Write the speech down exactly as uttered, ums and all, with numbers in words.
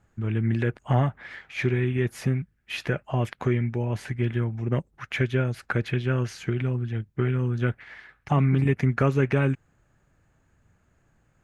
Böyle millet aha şuraya geçsin işte altcoin boğası geliyor buradan uçacağız kaçacağız şöyle olacak böyle olacak. Tam milletin gaza gel